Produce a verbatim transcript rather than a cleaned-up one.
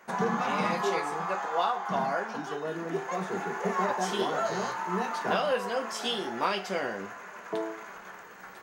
And Chasen's got the wild card. Choose a letter in the puzzle to pick up that wild card. Next time. No, there's no T. My turn.